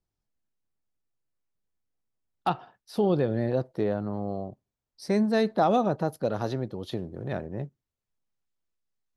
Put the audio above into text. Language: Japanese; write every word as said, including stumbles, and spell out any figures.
あ、そうだよね。だって、あの、洗剤って泡が立つから初めて落ちるんだよね、あれね。